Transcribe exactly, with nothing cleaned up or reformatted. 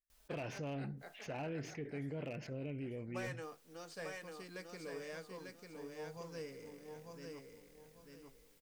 razón, sabes que tengo razón, amigo mío. Bueno, no sé, bueno, es posible no que sé, lo vea con, que lo vea ojos de, ojos de, de, de, de no.